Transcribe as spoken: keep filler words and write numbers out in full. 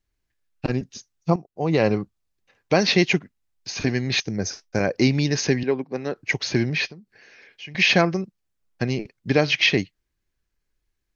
Hani tam o yani. Ben şey çok sevinmiştim mesela. Amy ile sevgili olduklarına çok sevinmiştim. Çünkü Sheldon hani birazcık şey,